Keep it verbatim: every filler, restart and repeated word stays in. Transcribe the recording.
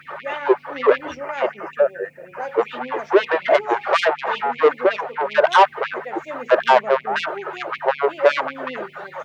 Я не, не вижу разницы в этом, да, то есть у меня что-то было, у других было что-то не так, хотя все мы сидим в одном круге, и это не имеет значения.